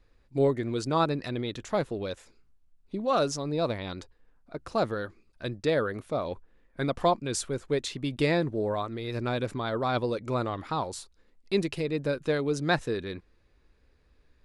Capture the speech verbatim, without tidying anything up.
Morgan was not an enemy to trifle with. He was, on the other hand, a clever and daring foe, and the promptness with which he began war on me the night of my arrival at Glenarm House indicated that there was method in